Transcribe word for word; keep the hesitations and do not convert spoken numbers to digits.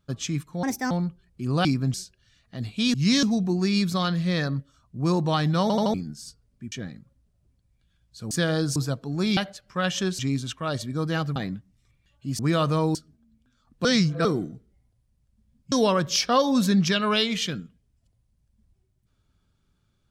the chief cornerstone, eleven, and he you who believes on him will by no means be ashamed. So it says those that believe, precious Jesus Christ. If you go down to nine, he says, we are those, but you, you are a chosen generation.